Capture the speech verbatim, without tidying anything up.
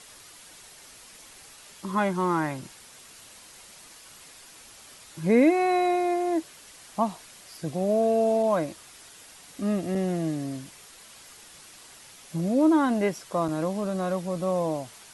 はいはい。へえ。あ、すごーい。うんうん。そうなんですか。なるほどなるほど。